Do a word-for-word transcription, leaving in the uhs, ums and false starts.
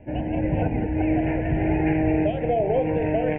Talk about roasting